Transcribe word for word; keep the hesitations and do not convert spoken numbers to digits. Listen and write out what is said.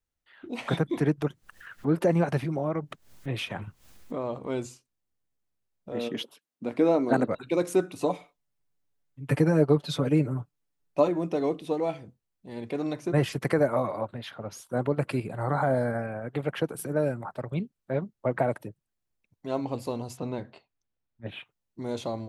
وكتبت ريد بول، وقلت انهي واحده فيهم اقرب. ماشي يا عم. اه ماشي. آه، ماشي قشطه. ده كده انا ده بقى، كده كسبت صح؟ انت كده جاوبت سؤالين اه. طيب وانت جاوبت سؤال واحد، يعني كده انا كسبت. ماشي انت كده اه اه ماشي خلاص. انا بقول لك ايه، انا هروح اجيب لك شويه اسئله محترمين فاهم، وارجع لك تاني. يا عم خلصان، هستناك. ماشي. ماشي يا عم.